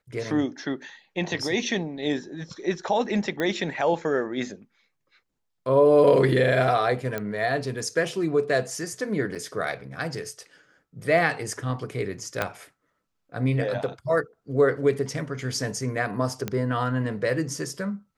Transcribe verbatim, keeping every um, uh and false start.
getting true, true. Integration is it's it's called integration hell for a reason. Oh yeah, I can imagine, especially with that system you're describing. I just that is complicated stuff. I mean, uh, the Yeah. part where with the temperature sensing that must have been on an embedded system.